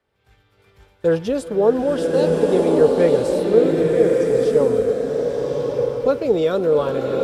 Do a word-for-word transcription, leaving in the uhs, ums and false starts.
There's just one more step to giving your pig a smooth appearance as shown. Clipping the underline of your